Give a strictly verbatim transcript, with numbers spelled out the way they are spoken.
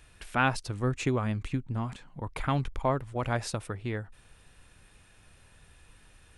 Fast to virtue I impute not, or count part of what I suffer here.